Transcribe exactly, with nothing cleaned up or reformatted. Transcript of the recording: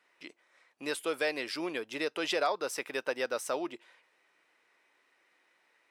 Nestor Werner Júnior, diretor-geral da Secretaria da Saúde,